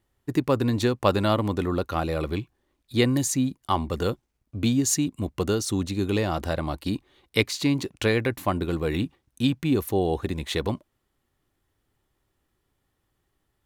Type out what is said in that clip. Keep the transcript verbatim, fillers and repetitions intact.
രണ്ടായിരത്തി പതിനഞ്ച്, പതിനാറ് മുതലുള്ള കാലയളവിൽ എൻഎസ്ഇ അമ്പത്, ബിഎസ്ഇ മുപ്പത് സൂചികകളെ ആധാരമാക്കി എക്സ്ചേഞ്ച് ട്രേഡഡ് ഫണ്ടുകൾ വഴി ഇപിഎഫ്ഒ ഓഹരി നിക്ഷേപം